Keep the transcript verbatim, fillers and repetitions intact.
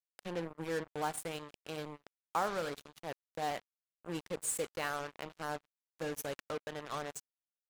kind of weird blessing in our relationship that we could sit down and have those like open and honest